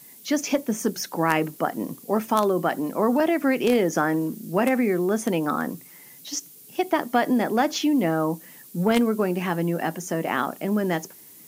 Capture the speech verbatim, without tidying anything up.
just hit the subscribe button or follow button or whatever it is on whatever you're listening on. Just hit that button that lets you know when we're going to have a new episode out and when that's